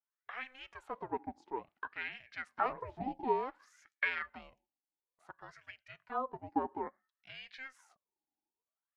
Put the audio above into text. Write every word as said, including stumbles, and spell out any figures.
I need to set the record straight, okay? Just out of three gifts, and they supposedly did go, but they got their ages